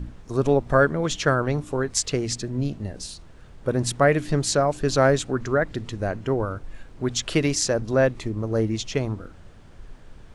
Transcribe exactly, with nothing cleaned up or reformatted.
The little apartment was charming for its taste and neatness, but in spite of himself his eyes were directed to that door, which Kitty said led to Milady's chamber.